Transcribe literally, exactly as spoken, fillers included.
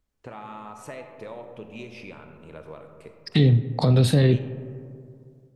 Tra sette, otto, dieci anni la tua racchetta. Sì, quando sei